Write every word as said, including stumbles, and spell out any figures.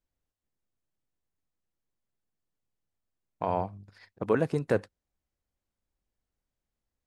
اه. طب بقول لك انت،